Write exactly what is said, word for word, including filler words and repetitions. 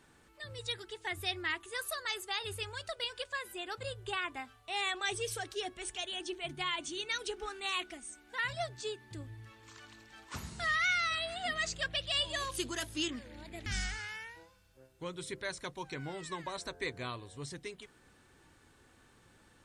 Não me diga o que fazer, Max. Eu sou mais velha e sei muito bem o que fazer. Obrigada. É, mas isso aqui é pescaria de verdade e não de bonecas. Vale o dito. Ai, eu acho que eu peguei um. Segura firme. Quando se pesca pokémons, não basta pegá-los. Você tem que...